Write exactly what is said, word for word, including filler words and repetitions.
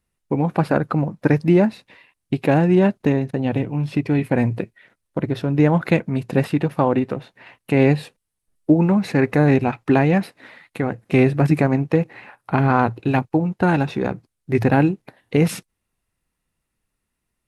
Podemos pasar como tres días y cada día te enseñaré un sitio diferente, porque son, digamos que, mis tres sitios favoritos, que es uno cerca de las playas, que, va- que es básicamente a la punta de la ciudad. Literal, es